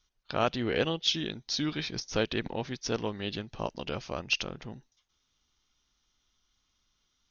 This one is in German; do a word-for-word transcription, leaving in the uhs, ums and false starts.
Radio Energy in Zürich ist seitdem offizieller Medienpartner der Veranstaltung.